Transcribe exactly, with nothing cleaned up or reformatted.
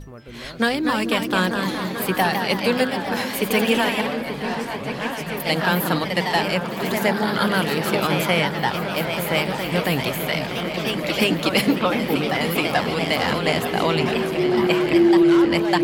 No en mä oikeastaan sitä, että kyllä sitten kirjailijan kanssa, mutta että, että se mun analyysi on se, että, että se jotenkin se henkinen toipuminen siitä U T L D:stä oli ehkä, että